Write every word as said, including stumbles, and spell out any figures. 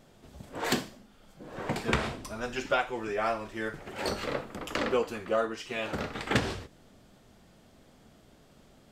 Yeah. And then just back over the island here, built-in garbage can.